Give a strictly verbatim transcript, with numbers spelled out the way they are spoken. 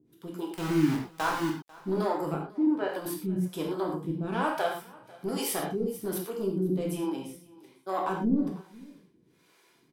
спутникам. Там много вакцин в этом списке, много препаратов, ну и, соответственно, спутник будет один из. Но одно